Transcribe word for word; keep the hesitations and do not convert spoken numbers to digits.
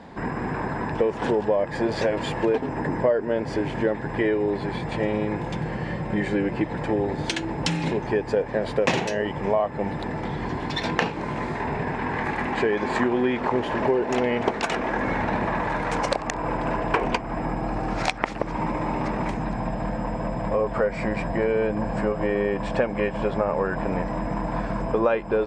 Both toolboxes have split compartments. There's jumper cables, there's a chain. Usually we keep our tools, tool kits, that kind of stuff in there. You can lock them. Show you the fuel leak, most importantly. Oil pressure's good, fuel gauge, temp gauge does not work, and the, the light does.